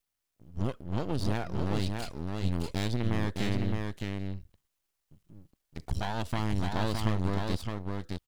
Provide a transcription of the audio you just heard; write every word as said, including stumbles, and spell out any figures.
what what was that what like? Was that like? You know, as an American, as an American, qualifying, like all this hard work, all this hard work.